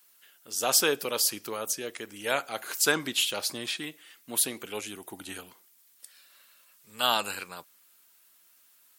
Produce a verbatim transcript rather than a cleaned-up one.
Zase je to raz situácia, kedy ja, ak chcem byť šťastnejší, musím priložiť ruku k dielu. Nádherná.